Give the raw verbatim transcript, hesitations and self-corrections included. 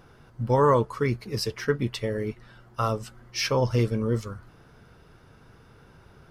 Borough Creek is a tributary of Shoalhaven River.